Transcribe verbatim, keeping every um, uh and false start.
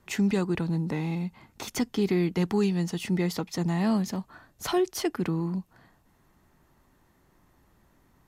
준비하고 이러는데 기찻길을 내보이면서 준비할 수 없잖아요. 그래서 설측으로